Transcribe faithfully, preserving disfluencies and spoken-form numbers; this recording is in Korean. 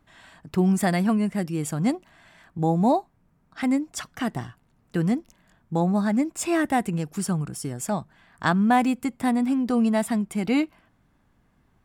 동사나 형용사뒤에서는 뭐뭐 하는 척하다 또는 뭐뭐 하는 체하다 등의 구성으로 쓰여서 앞말이 뜻하는 행동이나 상태를